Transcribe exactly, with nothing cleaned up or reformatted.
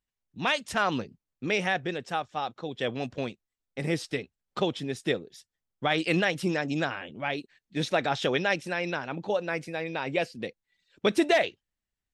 Mike Tomlin may have been a top five coach at one point in his stint coaching the Steelers, right? In nineteen ninety-nine, right? Just like I show in nineteen ninety-nine. I'm going to call it nineteen ninety-nine yesterday. But today,